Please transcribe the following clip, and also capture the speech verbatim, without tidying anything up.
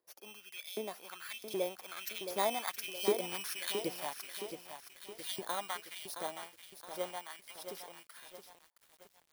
individuell nach ihrem Handgelenk in unseren kleinen Atelier in München gefertigt. Ein Armband, Stange, sondern ein echtes Umkreis.